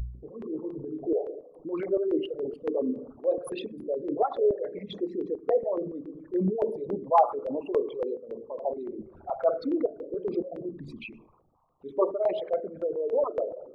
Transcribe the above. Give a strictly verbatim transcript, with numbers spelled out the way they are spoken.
Вы выходите далеко. Мы уже говорили, что, что там в защите один два человека, а физическая сила человек пять может быть, эмоции, ну двадцать, там, ну сорок человек там, по, по времени. А картинка, это уже могут быть тысячи. То есть просто раньше картинка была дорого,